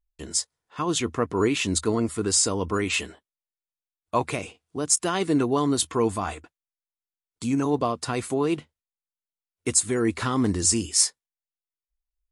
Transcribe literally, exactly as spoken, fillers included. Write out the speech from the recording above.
How's your preparations going for this celebration? Okay, let's dive into Wellness Pro Vibe. Do you know about typhoid? It's a very common disease.